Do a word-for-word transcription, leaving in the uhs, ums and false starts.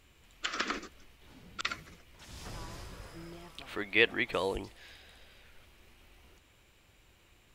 Forget recalling.